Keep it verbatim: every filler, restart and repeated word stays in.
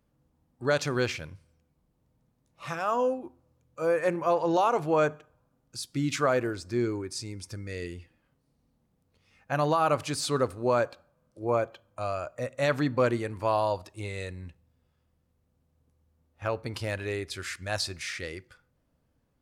Rhetorician. How, uh, and a, a lot of what speechwriters do, it seems to me, and a lot of just sort of what what uh, everybody involved in helping candidates or message shape